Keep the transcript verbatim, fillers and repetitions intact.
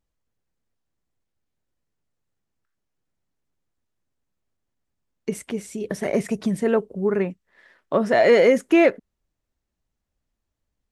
Es que sí, o sea, es que ¿a quién se le ocurre? O sea, e- es que